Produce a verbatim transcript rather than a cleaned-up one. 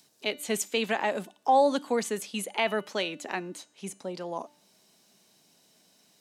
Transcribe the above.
It's his favourite out of all the courses he's ever played, and he's played a lot.